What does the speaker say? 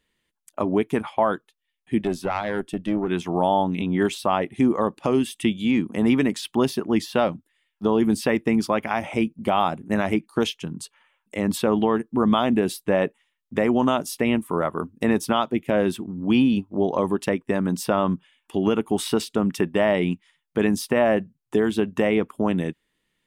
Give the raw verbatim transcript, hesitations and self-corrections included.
a wicked heart who desire to do what is wrong in your sight, who are opposed to you, and even explicitly so. They'll even say things like, I hate God and I hate Christians. And so, Lord, remind us that they will not stand forever. And it's not because we will overtake them in some political system today, but instead there's a day appointed